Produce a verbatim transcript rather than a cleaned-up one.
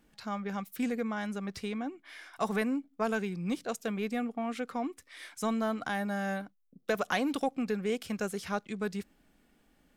haben. Wir haben viele gemeinsame Themen, auch wenn Valerie nicht aus der Medienbranche kommt, sondern einen beeindruckenden Weg hinter sich hat über die